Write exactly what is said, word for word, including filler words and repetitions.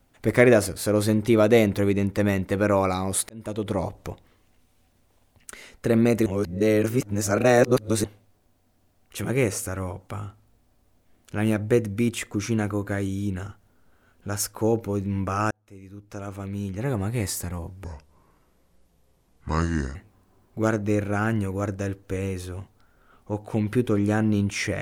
Per carità, se lo sentiva dentro evidentemente, però l'ha ostentato troppo. Tre metri del fitness arredo. Cioè, ma che è sta roba? La mia bad bitch cucina cocaina. La scopo in batte di tutta la famiglia. Raga, ma che è sta roba? Ma che è? Guarda il ragno, guarda il peso. Ho compiuto gli anni in cielo.